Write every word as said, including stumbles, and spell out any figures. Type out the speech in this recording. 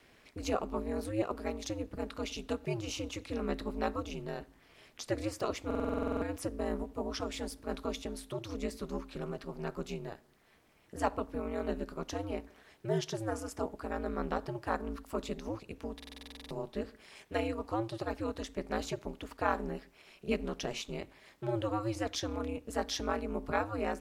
gdzie obowiązuje ograniczenie prędkości do pięćdziesiąt kilometrów na godzinę. czterdziestoośmioletni B M W poruszał się z prędkością sto dwadzieścia dwa kilometrów na godzinę. Za popełnione wykroczenie mężczyzna został ukarany mandatem karnym w kwocie dwa i pół tysiąca złotych. Na jego konto trafiło też piętnaście punktów karnych. Jednocześnie mundurowi zatrzymali, zatrzymali mu prawo jazdy